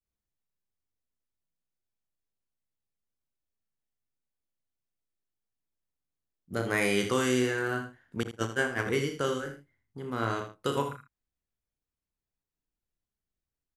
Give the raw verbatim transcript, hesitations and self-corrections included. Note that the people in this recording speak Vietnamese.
Đợt này tôi ờ, bình thường đang làm editor ấy, nhưng mà tôi có